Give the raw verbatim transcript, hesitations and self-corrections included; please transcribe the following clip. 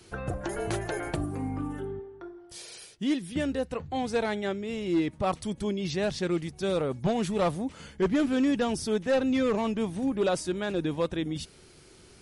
Il vient d'être onze heures à Niamey et partout au Niger, chers auditeurs, bonjour à vous et bienvenue dans ce dernier rendez-vous de la semaine de votre émission.